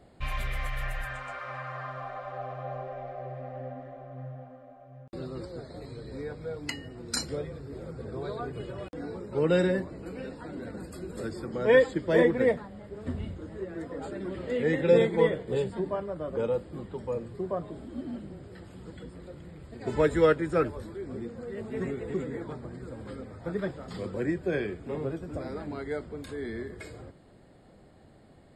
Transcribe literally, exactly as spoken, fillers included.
कौन है रे? शिपाई कुठे? इकडे घरात तुपान तुपान तुपाची वाटी चाल भरीत आहे भरीत चांगला मागे आपण ते